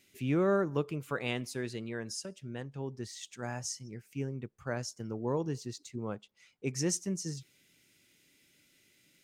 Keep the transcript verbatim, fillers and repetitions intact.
If you're looking for answers and you're in such mental distress and you're feeling depressed and the world is just too much, existence is